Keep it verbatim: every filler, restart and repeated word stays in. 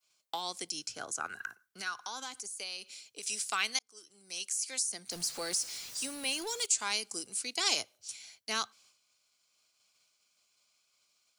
all the details on that. Now, all that to say, if you find that gluten makes your symptoms worse, you may want to try a gluten-free diet. Now,